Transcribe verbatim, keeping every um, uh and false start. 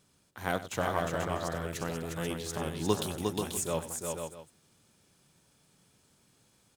I have to try harder. I started training, and I just started looking, looking myself.